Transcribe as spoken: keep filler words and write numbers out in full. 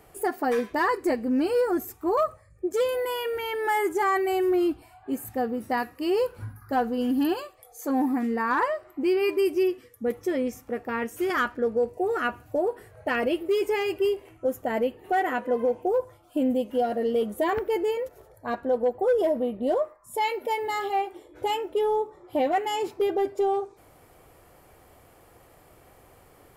सफलता जग में उसको जीने में मर जाने में। इस कविता के कवि हैं सोहनलाल द्विवेदी जी। बच्चों, इस प्रकार से आप लोगों को आपको तारीख दी जाएगी। उस तारीख पर आप लोगों को हिंदी की ओरल एग्जाम के दिन आप लोगों को यह वीडियो सेंड करना है। Thank you. Have a nice day बच्चों।